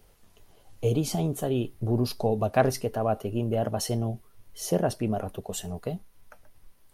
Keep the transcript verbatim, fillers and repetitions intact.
Erizaintzari buruzko bakarrizketa bat egin behar bazenu, zer azpimarratuko zenuke?